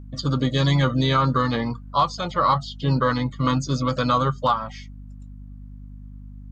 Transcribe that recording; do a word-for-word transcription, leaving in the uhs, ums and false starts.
To the beginning of neon burning, off-center oxygen burning commences with another flash.